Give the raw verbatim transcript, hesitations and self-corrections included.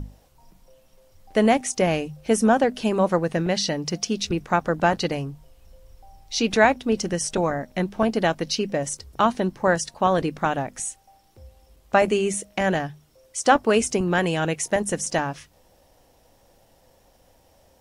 The next day, his mother came over with a mission to teach me proper budgeting. She dragged me to the store and pointed out the cheapest, often poorest quality products. Buy these, Anna. Stop wasting money on expensive stuff.